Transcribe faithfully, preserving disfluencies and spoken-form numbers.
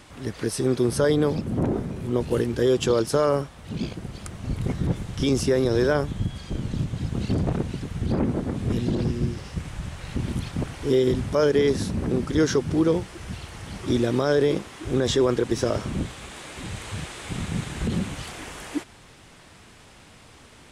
Les presento un zaino, uno cuarenta y ocho de alzada, quince años de edad. El, el padre es un criollo puro y la madre una yegua entrepesada.